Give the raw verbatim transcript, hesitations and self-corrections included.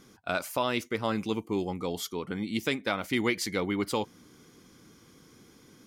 uh, five behind Liverpool on goals scored. And you think, Dan, a few weeks ago we were talking